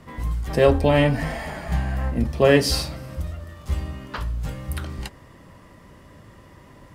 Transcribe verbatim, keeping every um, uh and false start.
tailplane in place.